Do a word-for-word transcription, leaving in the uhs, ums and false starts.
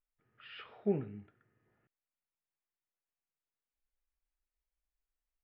schoenen